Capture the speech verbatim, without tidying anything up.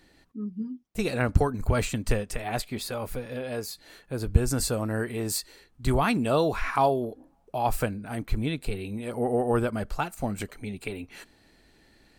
Mm-hmm. I think an important question to, to ask yourself as as a business owner is, do I know how often I'm communicating or, or, or that my platforms are communicating?